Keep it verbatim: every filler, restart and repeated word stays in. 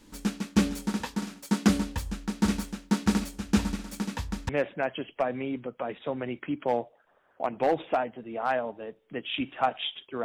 Missed not just by me, but by so many people on both sides of the aisle that, that she touched throughout